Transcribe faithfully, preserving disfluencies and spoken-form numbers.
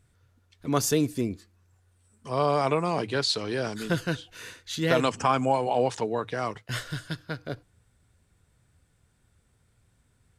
Am I saying things? Uh, I don't know. I guess so. Yeah. I mean, she had enough time off to work out.